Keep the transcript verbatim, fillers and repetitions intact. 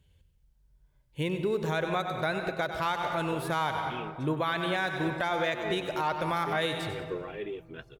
हिंदू धर्मक दंतकथाक अनुसार लुवानिया दूटा व्यक्तिक आत्मा अछि।